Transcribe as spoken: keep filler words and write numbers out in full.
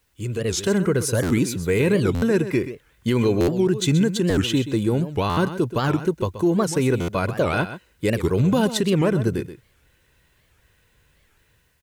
இந்த ரெஸ்டாரண்டோட சர்வீஸ் வேற லெவல்ல இருக்கு. இவங்க ஒவ்வொரு சின்ன சின்ன விஷயத்தையும் பார்த்து பார்த்து பக்குவமா செய்யறத பார்த்தா எனக்கு ரொம்ப ஆச்சரியமா இருந்தது.